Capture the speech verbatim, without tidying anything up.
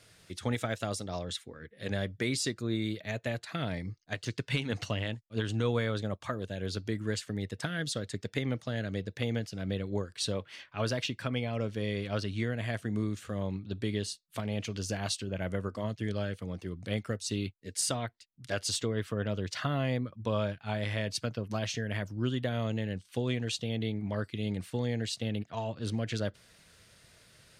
twenty-five thousand dollars for it. And I basically, at that time, I took the payment plan. There's no way I was going to part with that. It was a big risk for me at the time. So I took the payment plan, I made the payments, and I made it work. So I was actually coming out of a, I was a year and a half removed from the biggest financial disaster that I've ever gone through in life. I went through a bankruptcy. It sucked. That's a story for another time. But I had spent the last year and a half really dialing in and fully understanding marketing and fully understanding all as much as I